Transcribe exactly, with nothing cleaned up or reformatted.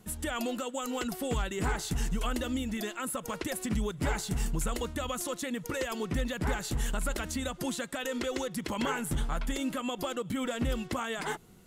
Scamonga one one four ali hashi. You under me ndine answer pa test ndi wodashi. Muzambo taba soche ni player mo danger dash. Asaka chira pusha kalembe wedi pamanzi. I think I'm about to build an empire.